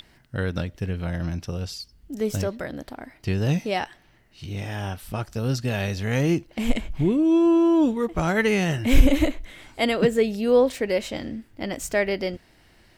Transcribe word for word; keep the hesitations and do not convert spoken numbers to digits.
Or like the environmentalists? They like, still burn the tar. Do they? Yeah. Yeah, fuck those guys, right? Woo, we're partying. And it was a Yule tradition, and it started in